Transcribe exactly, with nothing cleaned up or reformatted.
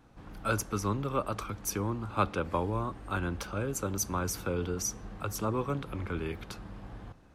Als besondere Attraktion hat der Bauer einen Teil seines Maisfeldes als Labyrinth angelegt.